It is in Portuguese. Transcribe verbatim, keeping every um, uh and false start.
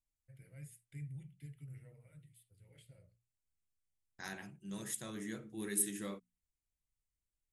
Até, mas tem muito tempo que eu não jogo nada disso, mas eu gostava. Cara, nostalgia pura esse jogo.